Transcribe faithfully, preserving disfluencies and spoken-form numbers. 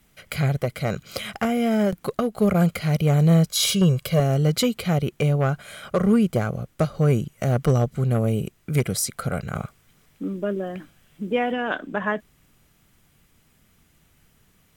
کار دەکەن. ئایا ئەو گۆڕانکاریانە چین کە لە جێی کاری ئێوە ڕووی داوە بەهۆی بڵاوبوونەوەی ڤیرۆسی کۆرۆناوە؟ بەڵێ دیارە بەهات